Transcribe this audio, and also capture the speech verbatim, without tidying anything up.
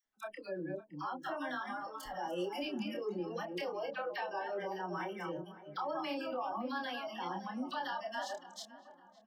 ಆಕ್ರಮಣ ಮಾಡೋ ತರ ಎಗರಿ ಬೀಳೋದು ಮತ್ತೆ ಒರಟೋಟ ಗಾಳೋಡೆಲ್ಲ ಮಾಡಿದ್ರೆ ಅವ್ರ ಮೇಲಿರೋ ಅಭಿಮಾನ ಎಲ್ಲ ಮಣ್ಪಾಲಾಗದ